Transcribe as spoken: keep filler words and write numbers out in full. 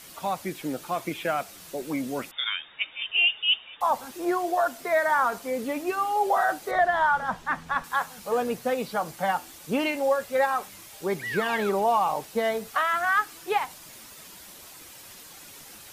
coffees from the coffee shop, but we worked it out. Oh, you worked it out, did you? You worked it out. Well, let me tell you something, pal. You didn't work it out with Johnny Law, okay? Uh-huh, yes.